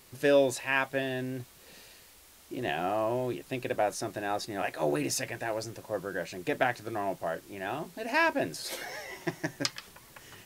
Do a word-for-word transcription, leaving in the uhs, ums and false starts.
fills happen. You know, you're thinking about something else and you're like, oh, wait a second, that wasn't the chord progression. Get back to the normal part, you know? It happens.